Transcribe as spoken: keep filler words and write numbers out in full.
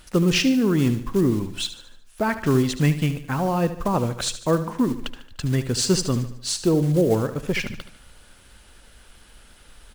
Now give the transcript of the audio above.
The machinery improves. Factories making allied products are grouped to make a system still more efficient.